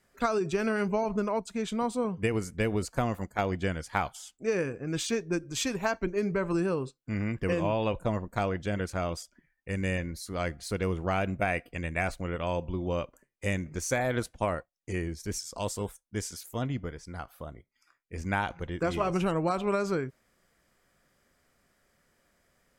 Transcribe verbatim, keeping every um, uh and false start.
Kylie Jenner involved in the altercation also? There was there was coming from Kylie Jenner's house. Yeah, and the shit the, the shit happened in Beverly Hills. Mm-hmm. They was all up coming from Kylie Jenner's house, and then so like so they was riding back, and then that's when it all blew up. And the saddest part is this is also this is funny, but it's not funny. It's not, but it That's is. Why I've been trying to watch what I say.